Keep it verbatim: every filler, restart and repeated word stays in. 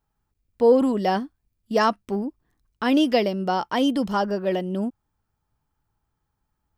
ಪೋರೂಲ, ಯಾಪ್ಪು, ಅಣಿಗಳೆಂಬ ಐದು ಭಾಗಗಳನ್ನು